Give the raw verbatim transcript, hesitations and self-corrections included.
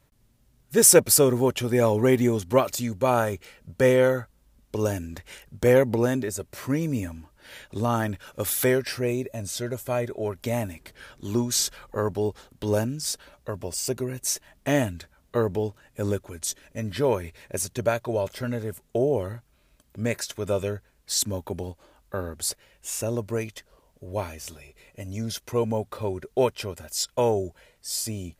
This episode of Ocho de Owl Radio is brought to you by Bear Blend. Bear Blend is a premium line of fair trade and certified organic loose herbal blends, herbal cigarettes, and herbal liquids. Enjoy as a tobacco alternative or mixed with other smokable herbs. Celebrate wisely and use promo code OCHO, that's O C